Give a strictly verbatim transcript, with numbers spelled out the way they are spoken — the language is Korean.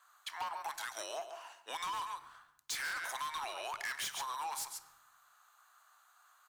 십만 원분 드리고 오늘은 제 권한으로 엠씨 권한으로